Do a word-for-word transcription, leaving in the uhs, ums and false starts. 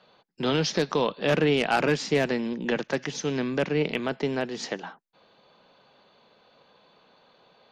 Donostiako herri harresiaren gertakizunen berri ematen ari zela.